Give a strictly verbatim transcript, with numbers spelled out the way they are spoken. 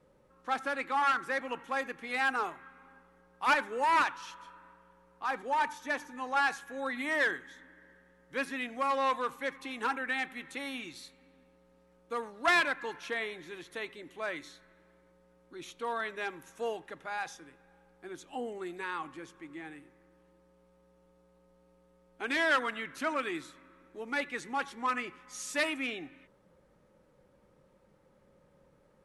prosthetic arms, able to play the piano. I've watched, I've watched just in the last four years, visiting well over fifteen hundred amputees, the radical change that is taking place, restoring them full capacity. And it's only now just beginning. An era when utilities will make as much money saving